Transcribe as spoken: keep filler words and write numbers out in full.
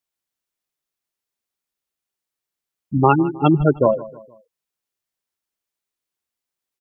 Mae'n anhygoel.